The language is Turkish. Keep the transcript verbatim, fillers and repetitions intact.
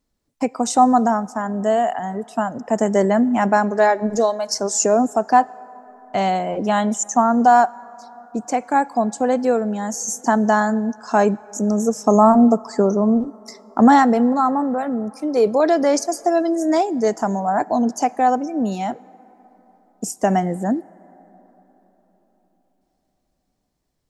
Pek hoş olmadı hanımefendi. Eee, lütfen dikkat edelim. Yani ben burada yardımcı olmaya çalışıyorum fakat eee, yani şu anda bir tekrar kontrol ediyorum yani sistemden kaydınızı falan bakıyorum. Ama yani benim bunu almam böyle mümkün değil. Bu arada değişme sebebiniz neydi tam olarak? Onu bir tekrar alabilir miyim? İstemenizin.